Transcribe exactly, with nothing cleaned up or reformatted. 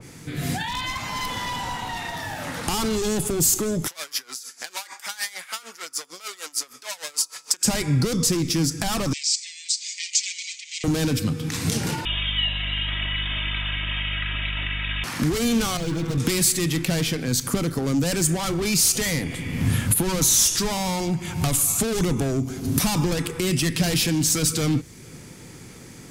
Unlawful school closures and like paying hundreds of millions of dollars to take good teachers out of these schools and management. We know that the best education is critical, and that is why we stand for a strong, affordable public education system.